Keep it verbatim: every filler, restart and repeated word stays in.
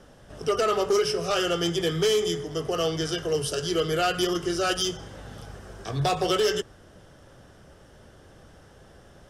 Kutokana na maboresho hayo na mengine mengi, kumekuwa na ongezeko la usajili wa miradi ya uwekezaji ambapo katika